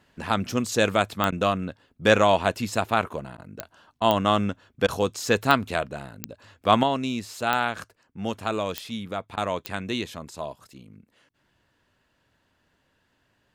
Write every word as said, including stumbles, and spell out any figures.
همچون ثروتمندان به راحتی سفر کنند. آنان به خود ستم کردند و ما نیز سخت متلاشی و پراکنده شان ساختیم.